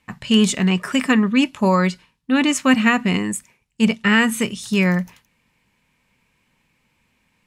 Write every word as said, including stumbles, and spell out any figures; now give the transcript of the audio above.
a page and I click on report, notice what happens. It adds it here.